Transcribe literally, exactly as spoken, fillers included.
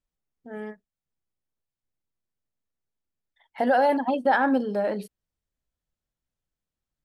مم. حلو قوي، انا عايزه اعمل الف...